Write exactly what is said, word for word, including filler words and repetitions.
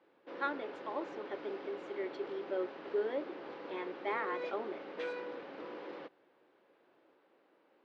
Comets also have been considered to be both good and bad omens.